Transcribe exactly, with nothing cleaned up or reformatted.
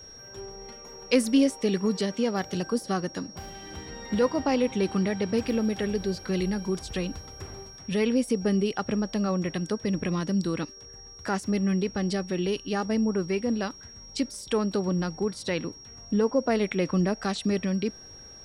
SBS Telugu జాతీయ వార్తలకు స్వాగతం. లోకో పైలట్ లేకుండా డెబ్బై కిలోమీటర్లు దూసుకువెళ్లిన గూడ్స్ ట్రైన్. రైల్వే సిబ్బంది అప్రమత్తంగా ఉండటంతో పెను ప్రమాదం దూరం. కాశ్మీర్ నుండి పంజాబ్ వెళ్లే యాభై మూడు వేగన్ల చిప్స్ స్టోన్తో ఉన్న గూడ్స్ రైలు లోకో పైలట్ లేకుండా కాశ్మీర్ నుండి